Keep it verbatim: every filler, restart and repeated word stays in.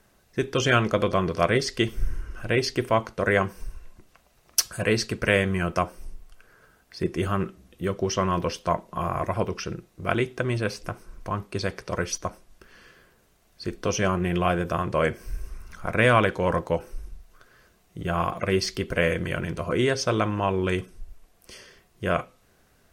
Sitten tosiaan katsotaan tuota riski, riskifaktoria, riskipreemiota, sitten ihan joku sana tuosta rahoituksen välittämisestä, pankkisektorista. Sitten tosiaan niin laitetaan toi reaalikorko ja riskipreemio niin tuohon I S L-malliin. Ja